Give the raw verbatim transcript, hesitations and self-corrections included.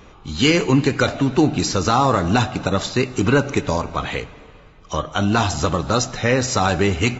ये उनके करतूतों की सजा और अल्लाह की तरफ से इबरत के तौर पर है, और अल्लाह जबरदस्त है, साहिब हिकमत